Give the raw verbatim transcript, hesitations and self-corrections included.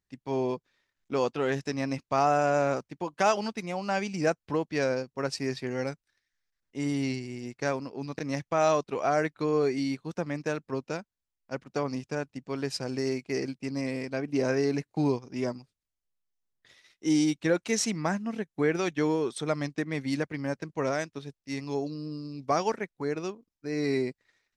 Tipo, los otros tenían espada, tipo, cada uno tenía una habilidad propia, por así decir, ¿verdad? Y cada uno, uno tenía espada, otro arco, y justamente al prota, al protagonista, tipo, le sale que él tiene la habilidad del escudo, digamos. Y creo que si más no recuerdo, yo solamente me vi la primera temporada, entonces tengo un vago recuerdo de